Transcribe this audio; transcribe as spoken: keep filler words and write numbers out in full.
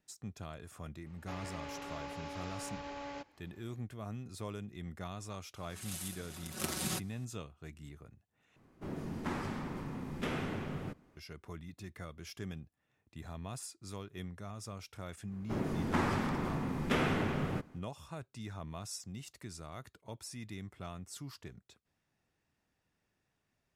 den Teil von dem Gazastreifen verlassen. Denn irgendwann sollen im Gazastreifen wieder die Palästinenser regieren. Politiker bestimmen, die Hamas soll im Gazastreifen nie wieder haben. Noch hat die Hamas nicht gesagt, ob sie dem Plan zustimmt.